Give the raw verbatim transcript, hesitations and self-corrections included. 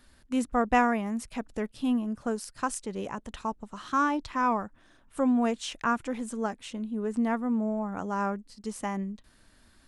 These barbarians kept their king in close custody at the top of a high tower, from which, after his election, he was never more allowed to descend.